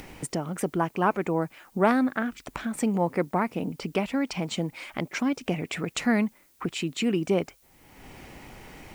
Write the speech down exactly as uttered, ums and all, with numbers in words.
His dogs, a black Labrador, ran after the passing walker barking to get her attention and tried to get her to return, which she duly did.